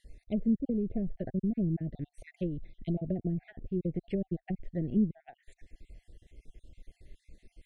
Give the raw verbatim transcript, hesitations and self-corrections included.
I sincerely trust that I may, madam, said he, and I bet my hat he was enjoying it better than either of us.